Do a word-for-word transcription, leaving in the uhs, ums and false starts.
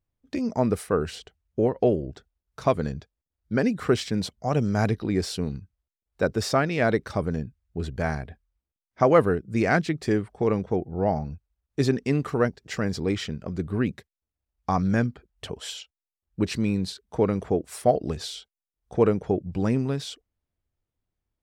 Acting on the first, or Old, covenant, many Christians automatically assume that the Sinaitic covenant was bad. However, the adjective quote-unquote wrong is an incorrect translation of the Greek amemptos, which means quote-unquote faultless, quote-unquote blameless,